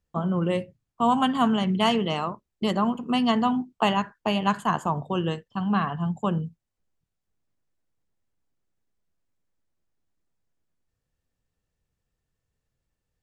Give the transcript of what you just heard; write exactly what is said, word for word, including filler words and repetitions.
หมอหนูเลยเพราะว่ามันทำอะไรไม่ได้อยู่แล้วเดี๋ยวต้องไม่งั้นต้องไปรักไปรักษาสองคนเลยทั้งหมาทั้งคน